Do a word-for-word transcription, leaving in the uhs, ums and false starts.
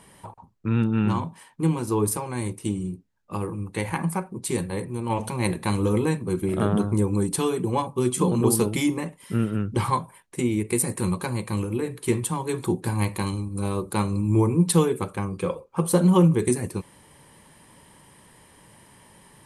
Ừ, ừ, Đó, nhưng mà rồi sau này thì ở cái hãng phát triển đấy nó nó càng ngày lại càng lớn lên, bởi vì là được ờ, nhiều người chơi đúng không, ưa chuộng đúng mua đúng đúng. skin đấy. Ừ, ừ, Đó thì cái giải thưởng nó càng ngày càng lớn lên, khiến cho game thủ càng ngày càng ờ, càng muốn chơi và càng kiểu hấp dẫn hơn về cái giải thưởng.